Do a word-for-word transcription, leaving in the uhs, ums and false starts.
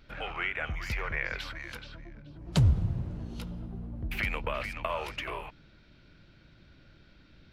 Mover a Misiones. Finobas Audio.